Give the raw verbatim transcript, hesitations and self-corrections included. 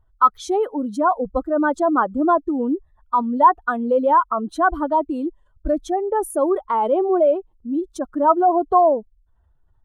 अक्षय ऊर्जा उपक्रमाच्या माध्यमातून अंमलात आणलेल्या आमच्या भागातील प्रचंड सौर ॲरेमुळे मी चक्रावलो होतो.